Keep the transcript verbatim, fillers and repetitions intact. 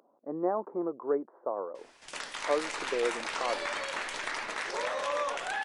And now came a great sorrow, hard to bear than poverty.